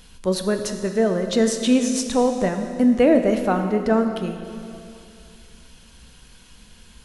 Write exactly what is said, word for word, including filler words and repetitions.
disciples went to the village as Jesus told them, and there they found a donkey.